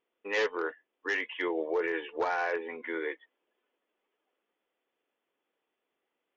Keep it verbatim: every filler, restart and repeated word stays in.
never ridicule what is wise and good.